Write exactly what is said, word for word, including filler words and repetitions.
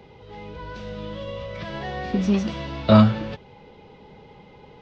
Mhm. Ah.